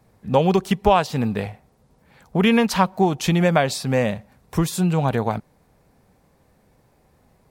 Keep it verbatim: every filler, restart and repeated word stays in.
너무도 기뻐하시는데 우리는 자꾸 주님의 말씀에 불순종하려고 합니다.